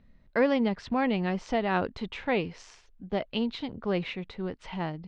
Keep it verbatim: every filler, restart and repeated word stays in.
Early next morning I set out to trace the ancient glacier to its head.